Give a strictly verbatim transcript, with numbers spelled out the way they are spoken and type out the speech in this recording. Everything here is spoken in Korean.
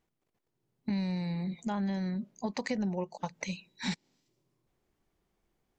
음, 나는 어떻게든 먹을 것 같아.